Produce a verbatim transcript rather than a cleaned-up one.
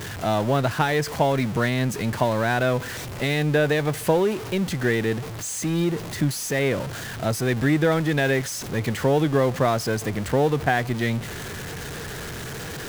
uh, one of the highest quality brands in Colorado, and uh, they have a fully integrated seed to sale. Uh, so they breed their own genetics, they control the grow process, they control the packaging.